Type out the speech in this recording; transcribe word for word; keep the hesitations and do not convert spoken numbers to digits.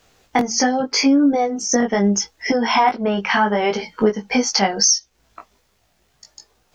And so two men servants, who had me covered with pistols.